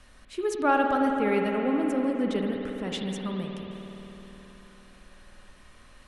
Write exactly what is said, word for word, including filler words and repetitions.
She was brought up on the theory that a woman's only legitimate profession is homemaking.